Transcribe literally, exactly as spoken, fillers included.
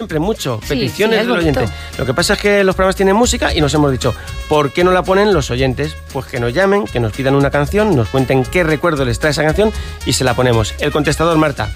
Siempre mucho, sí, peticiones sí, del oyente. Lo que pasa es que los programas tienen música y nos hemos dicho, ¿por qué no la ponen los oyentes? Pues que nos llamen, que nos pidan una canción, nos cuenten qué recuerdo les trae esa canción y se la ponemos. El contestador, Marta.